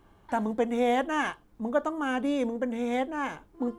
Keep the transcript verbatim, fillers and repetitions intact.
แต่มึงเป็นเฮดน่ะมึงก็ต้องมาดิมึงเป็นเฮดน่ะมึง